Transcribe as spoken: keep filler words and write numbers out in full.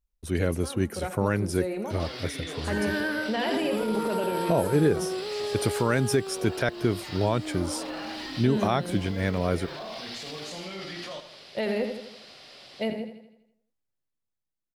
We have this week is a forensic, uh, I said forensic. Oh, it is. It's a forensics detective launches new hmm. oxygen analyzer. Evet. Evet.